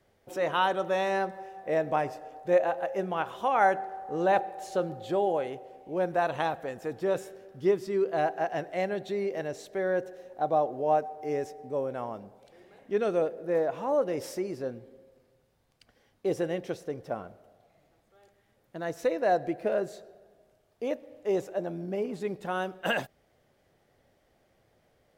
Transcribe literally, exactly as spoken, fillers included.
say hi to them, and by the, uh, in my heart leapt some joy when that happens. It just gives you a, a, an energy and a spirit about what is going on. You know, the, the holiday season is an interesting time. And I say that because it is an amazing time